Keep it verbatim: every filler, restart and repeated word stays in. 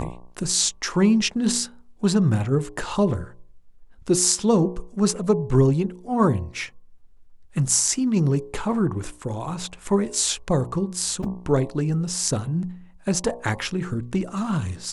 The strangeness was a matter of color. The slope was of a brilliant orange, and seemingly covered with frost, for it sparkled so brightly in the sun as to actually hurt the eyes.